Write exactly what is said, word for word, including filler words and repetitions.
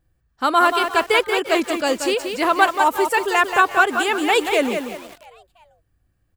हम अहाँके कतेक बेर कहि चुकल छी जे हमर ऑफिसक लैपटॉप पर गेम नहि खेलू।